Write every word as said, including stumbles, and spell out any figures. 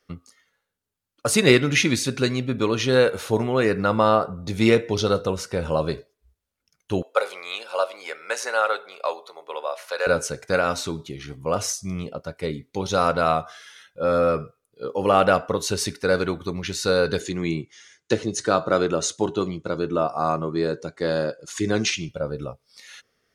Asi nejjednodušší vysvětlení by bylo, že Formule jedna má dvě pořadatelské hlavy. Tou první hlavní je Mezinárodní automobilová federace, která soutěž vlastní a také ji pořádá, ovládá procesy, které vedou k tomu, že se definují technická pravidla, sportovní pravidla a nově také finanční pravidla.